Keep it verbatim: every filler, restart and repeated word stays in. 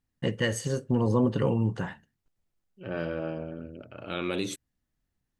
تأسست منظمة الأمم المتحدة. آه، انا ماليش